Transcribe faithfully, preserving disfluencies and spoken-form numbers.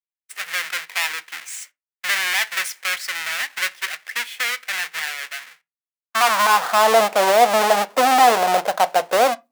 of their good qualities. Then let this person know that you appreciate and admire them. Magmahalan kayo bilang tunay na magkakapatid